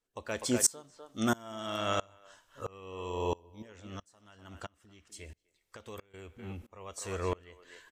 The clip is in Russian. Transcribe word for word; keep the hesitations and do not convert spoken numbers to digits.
покатиться на э, межнациональном конфликте, который провоцировали